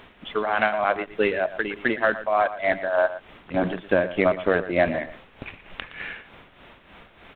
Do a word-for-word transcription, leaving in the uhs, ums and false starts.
Toronto, obviously, uh, pretty pretty hard fought, and uh, you know just uh, came up short at the end there.